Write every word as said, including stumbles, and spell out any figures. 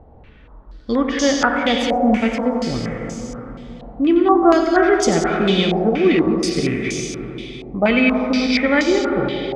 Лучше общаться с ним по телефону. Немного отложите общение вживую и встречи. Болеющему человеку